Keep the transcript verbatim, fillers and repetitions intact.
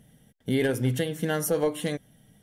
i rozliczeń finansowo-księgowych,